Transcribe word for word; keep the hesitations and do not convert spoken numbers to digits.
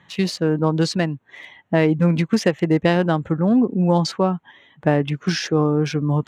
heu, dans deux semaines. Heu et donc du coup, ça fait des périodes un peu longues où en soi, bah, du coup, je, heu, je me